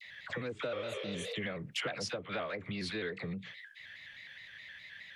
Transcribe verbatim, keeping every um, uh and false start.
some of the stuff and just, you know, chatting stuff about like music and